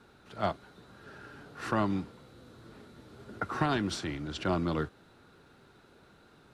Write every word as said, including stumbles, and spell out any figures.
Up from a crime scene, as John Miller